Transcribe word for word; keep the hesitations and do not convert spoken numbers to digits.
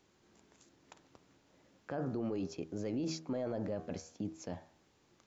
как думаете зависит моя нога проститься